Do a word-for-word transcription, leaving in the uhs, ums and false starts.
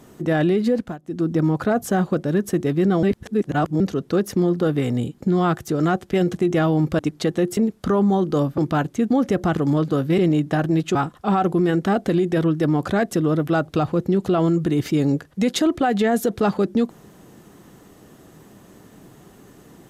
de alegeri, Partidul Democrat s-a hotărât să devină un lider pentru toți moldovenii. Nu a acționat pentru de a împărți cetățeni pro-Moldov, un partid multe pentru moldovenii, dar nicio a argumentat liderul democraților Vlad Plahotniuc la un briefing. De ce îl plagiază Plahotniuc?